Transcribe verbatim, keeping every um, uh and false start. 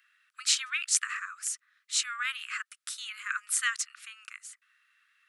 When she reached the house, she already had the key in her uncertain fingers.